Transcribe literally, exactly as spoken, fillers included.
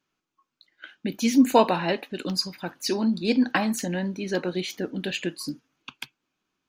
Mit diesem Vorbehalt wird unsere Fraktion jeden einzelnen dieser Berichte unterstützen.